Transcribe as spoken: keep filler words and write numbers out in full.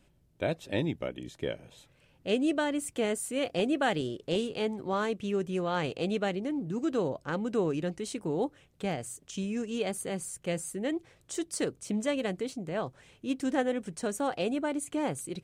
That's anybody's guess. anybody's guess의 anybody, A-N-Y-B-O-D-Y, anybody는 누구도, 아무도 이런 뜻이고 guess, G-U-E-S-S, guess는 추측, 짐작이란 뜻인데요. 이 두 단어를 붙여서 anybody's guess 이렇게